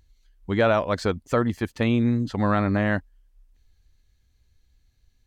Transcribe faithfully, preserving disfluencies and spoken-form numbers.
We got out, like I said, thirty fifteen, somewhere around in there.